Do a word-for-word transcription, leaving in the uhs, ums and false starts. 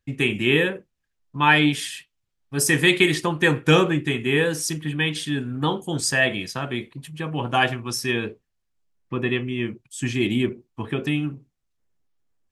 entender, mas você vê que eles estão tentando entender, simplesmente não conseguem, sabe? Que tipo de abordagem você poderia me sugerir? Porque eu tenho.